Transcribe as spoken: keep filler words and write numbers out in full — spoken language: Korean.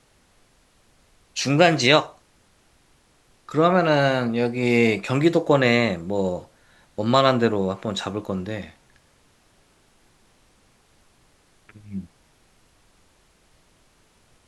중간 지역? 그러면은 여기 경기도권에 뭐 원만한 대로 한번 잡을 건데. 음.